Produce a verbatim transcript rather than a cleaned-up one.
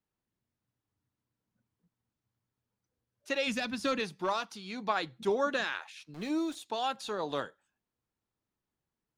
Today's episode is brought to you by DoorDash. New sponsor alert.